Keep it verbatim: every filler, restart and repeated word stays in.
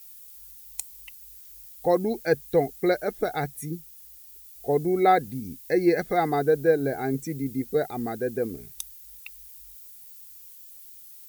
Kɔɖu etɔ̃ kple eƒe ati. Kɔɖu la ɖi eye eƒe amadede le aŋutiɖiɖi ƒe amadede me.